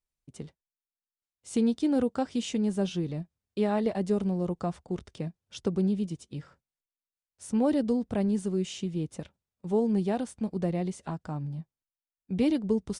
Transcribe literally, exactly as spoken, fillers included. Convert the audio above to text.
Синяки на руках еще не зажили, и Аля одернула рукав куртки, чтобы не видеть их. С моря дул пронизывающий ветер, волны яростно ударялись о камни. Берег был пустым.